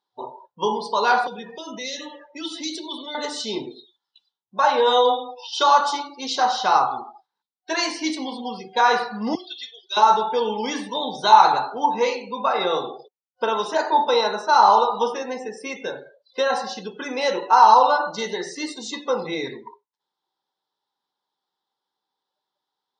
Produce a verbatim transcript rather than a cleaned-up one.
Vamos falar sobre pandeiro e os ritmos nordestinos. Baião, xote e chachado. Três ritmos musicais muito divulgados pelo Luiz Gonzaga, o rei do baião. Para você acompanhar essa aula, você necessita ter assistido primeiro a aula de exercícios de pandeiro.